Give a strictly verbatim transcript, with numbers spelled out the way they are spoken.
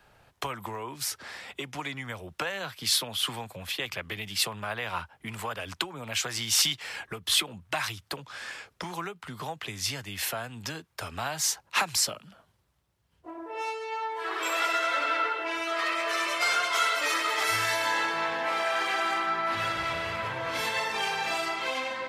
Paul Groves. Et pour les numéros pairs, qui sont souvent confiés avec la bénédiction de Mahler à une voix d'alto, mais on a choisi ici l'option baryton pour le plus grand plaisir des fans de Thomas Hampson.